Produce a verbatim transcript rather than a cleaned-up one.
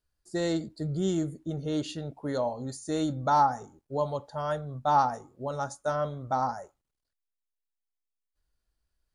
say to give in Haitian Creole. You say buy. One more time, buy. One last time, buy.